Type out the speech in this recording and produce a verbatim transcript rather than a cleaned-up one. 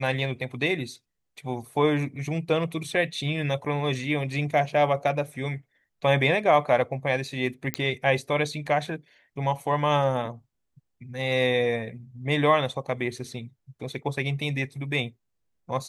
na linha do tempo deles, tipo, foi juntando tudo certinho na cronologia, onde encaixava cada filme. Então é bem legal, cara, acompanhar desse jeito, porque a história se encaixa de uma forma é, melhor na sua cabeça, assim. Então você consegue entender tudo bem.